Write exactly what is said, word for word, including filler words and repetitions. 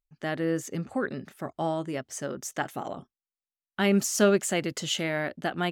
that is important for all the episodes that follow. I am so excited to share that my